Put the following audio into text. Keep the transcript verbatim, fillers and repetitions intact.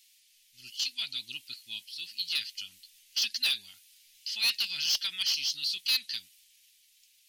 Wróciła do grupy chłopców i dziewcząt. Krzyknęła: twoja towarzyszka ma śliczną sukienkę.